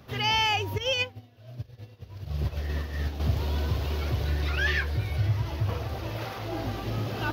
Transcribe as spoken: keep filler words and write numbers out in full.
três e...